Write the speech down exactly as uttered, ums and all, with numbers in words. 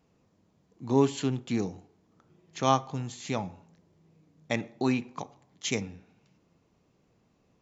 Goh Soon Tioe Chua Koon Siong and Ooi Kok Chuen